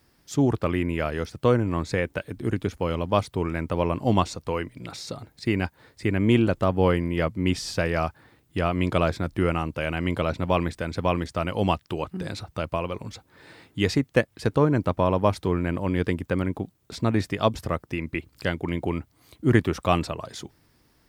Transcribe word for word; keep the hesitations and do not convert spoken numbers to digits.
suurta linjaa, joista toinen on se, että, että yritys voi olla vastuullinen tavallaan omassa toiminnassaan. Siinä, siinä millä tavoin ja missä ja, ja minkälaisena työnantajana ja minkälaisena valmistajana se valmistaa ne omat tuotteensa mm. tai palvelunsa. Ja sitten se toinen tapa olla vastuullinen on jotenkin tämmöinen kuin snadisti abstraktimpi ikään kuin, niin kuin yrityskansalaisuus.